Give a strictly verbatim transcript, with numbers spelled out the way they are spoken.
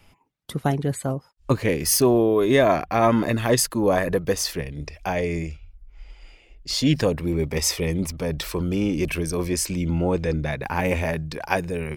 to find yourself? Okay, so yeah, um, in high school, I had a best friend. I, she thought we were best friends, but for me, it was obviously more than that. I had other